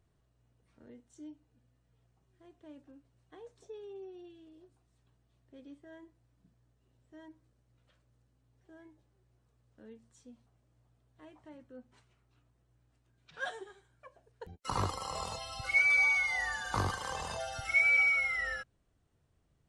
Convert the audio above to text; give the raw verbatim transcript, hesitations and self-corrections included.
옳지. 하이파이브. 옳지. 베리 손. 손. 손. 옳지. 하이파이브.